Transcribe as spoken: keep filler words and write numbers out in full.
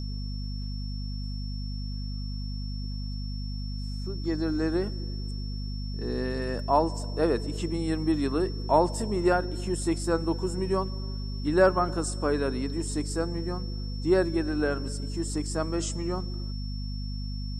Su gelirleri e, alt, evet iki bin yirmi bir yılı altı milyar iki yüz seksen dokuz milyon, İller Bankası payları yedi yüz seksen milyon, diğer gelirlerimiz iki yüz seksen beş milyon.